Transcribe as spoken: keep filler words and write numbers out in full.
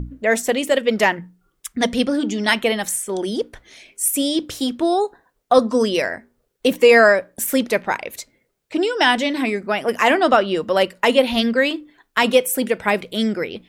there are studies that have been done that people who do not get enough sleep see people uglier if they're sleep deprived. Can you imagine how you're going, like, I don't know about you, but like I get hangry, I get sleep deprived angry.